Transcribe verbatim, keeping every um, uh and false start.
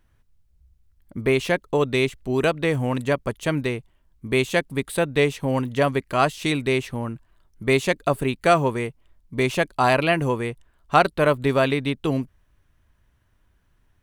ਬੇਸ਼ੱਕ ਉਹ ਦੇਸ਼ ਪੂਰਬ ਦੇ ਹੋਣ ਜਾਂ ਪੱਛਮ ਦੇ, ਬੇਸ਼ੱਕ ਵਿਕਸਤ ਦੇਸ਼ ਹੋਣ ਜਾਂ ਵਿਕਾਸਸ਼ੀਲ ਦੇਸ਼ ਹੋਣ, ਬੇਸ਼ੱਕ ਅਫ਼ਰੀਕਾ ਹੋਵੇ, ਬੇਸ਼ੱਕ ਆਇਰਲੈਂਡ ਹੋਵੇ, ਹਰ ਤਰਫ਼ ਦੀਵਾਲੀ ਦੀ ਧੂਮ